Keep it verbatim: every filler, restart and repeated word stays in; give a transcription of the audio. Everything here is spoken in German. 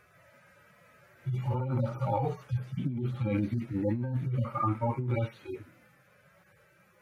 Ich fordere dazu auf, dass die industrialisierten Länder ihrer Verantwortung gerecht werden.